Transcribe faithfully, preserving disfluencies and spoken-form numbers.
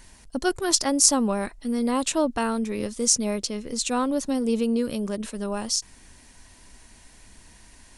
A book must end somewhere, and the natural boundary of this narrative is drawn with my leaving New England for the West.